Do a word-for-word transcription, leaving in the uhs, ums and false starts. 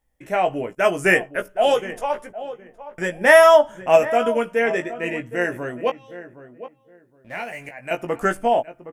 Cowboys. That was it. That's all you talked about. And then now, uh, the Thunder went there. They did, they did very, very well. Now they ain't got nothing but Chris Paul.